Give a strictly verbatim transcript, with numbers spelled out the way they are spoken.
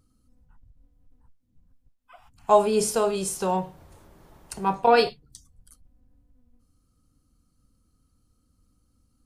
Ho visto, ho visto. Ma poi